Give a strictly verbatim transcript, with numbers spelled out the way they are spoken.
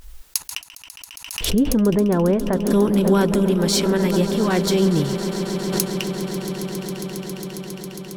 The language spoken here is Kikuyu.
Hihi muthenya wa ĩtatũ nĩguo athuri macemanagia kĩwanja-inĩ?